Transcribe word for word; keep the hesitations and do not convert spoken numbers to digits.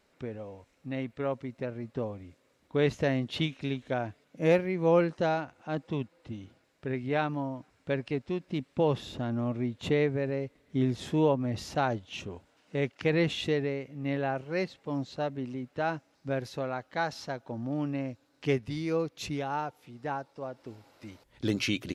però nei propri territori. Questa enciclica è rivolta a tutti. Preghiamo perché tutti possano ricevere il suo messaggio e crescere nella responsabilità verso la casa comune che Dio ci ha affidato a tutti. L'enciclica